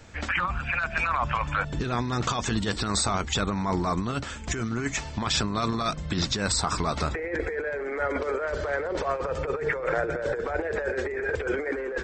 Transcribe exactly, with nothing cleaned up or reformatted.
Sinəsindən atılıbdır. İrandan kafil gətirən sahibkarın mallarını gömrük maşınlarla birgə saxladı. Deyir belə, mən burada bəyənəm, Bağdadda da kör həlbədir. Ben ne təzə deyir, sözüm elə elə.